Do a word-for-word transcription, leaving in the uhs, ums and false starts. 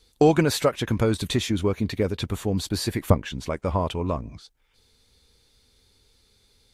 Organ, a structure composed of tissues working together to perform specific functions like the heart or lungs.